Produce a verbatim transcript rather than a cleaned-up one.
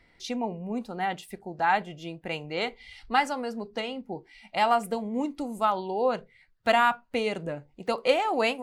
estimam muito, né, a dificuldade de empreender, mas ao mesmo tempo elas dão muito valor para a perda. Então eu, hein,